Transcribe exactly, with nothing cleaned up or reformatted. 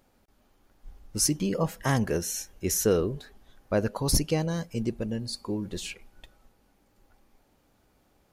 The City of Angus is served by the Corsicana Independent School District.